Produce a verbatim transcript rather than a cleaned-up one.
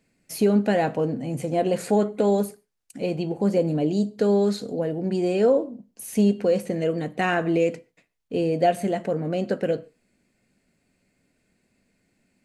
para enseñarle fotos, eh, dibujos de animalitos o algún video, sí puedes tener una tablet, eh, dárselas por momento, pero